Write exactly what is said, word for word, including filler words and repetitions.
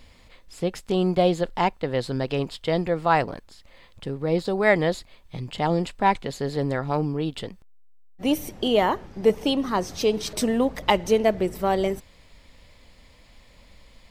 sixteen days of activism against gender violence to raise awareness and challenge practices in their home region. This year, the theme has changed to look at gender-based violence